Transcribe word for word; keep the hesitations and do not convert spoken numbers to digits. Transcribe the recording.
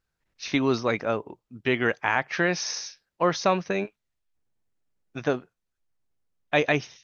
she was like a bigger actress or something. The I I